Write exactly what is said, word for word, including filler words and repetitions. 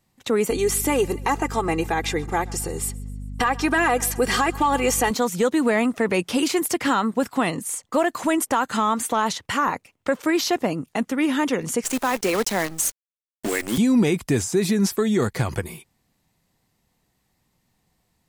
Factories that use safe and ethical manufacturing practices. Pack your bags with high-quality essentials you'll be wearing for vacations to come with Quince. Go to quince.com slash pack for free shipping and three sixty-five day returns. When you make decisions for your company,